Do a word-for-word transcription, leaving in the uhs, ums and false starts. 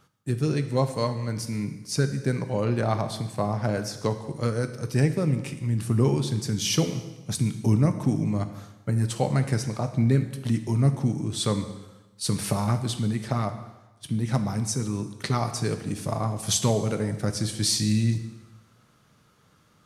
Jeg ved ikke hvorfor, men sådan, selv i den rolle, jeg har haft som far, har jeg altid godt kunne, og, og det har ikke været min, min forlovedes intention at sådan underkue mig, men jeg tror, man kan sådan ret nemt blive underkuet som, som far, hvis man ikke har hvis man ikke har mindsetet klar til at blive far, og forstår, hvad det rent faktisk vil sige